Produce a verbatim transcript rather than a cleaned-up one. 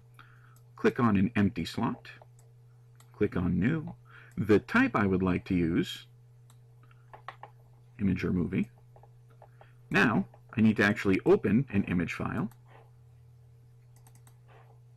Click on an empty slot. Click on New. The type I would like to use, image or movie. Now, I need to actually open an image file.